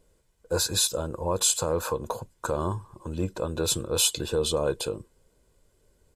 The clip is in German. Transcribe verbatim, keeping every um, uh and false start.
Es ist ein Ortsteil von Krupka und liegt an dessen östlicher Seite.